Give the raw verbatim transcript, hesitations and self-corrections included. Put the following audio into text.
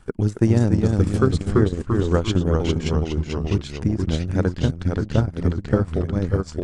It was the end of the first first Russian Revolution, which these men had attempted to conduct in a careful way.